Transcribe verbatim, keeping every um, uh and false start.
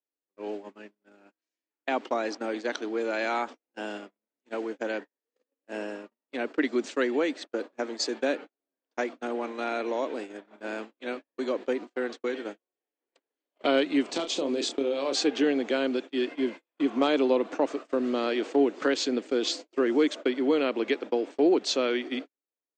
at all. I mean, uh, our players know exactly where they are. Um, you know, we've had a uh, you know pretty good three weeks, but having said that, take no one uh, lightly, and um, you know we got beaten fair and square today. Uh, you've touched on this, but I said during the game that you, you've you've made a lot of profit from uh, your forward press in the first three weeks, but you weren't able to get the ball forward. So you,